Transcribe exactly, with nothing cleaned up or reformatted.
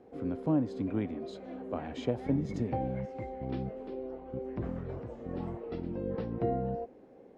from the finest ingredients by our chef and his team.